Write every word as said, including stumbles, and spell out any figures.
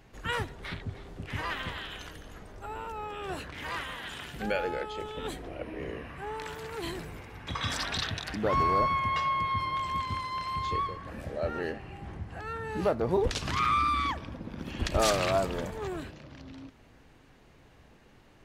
You better go check this spot here. You about to what? Check up on the library. You about to who? Oh, library.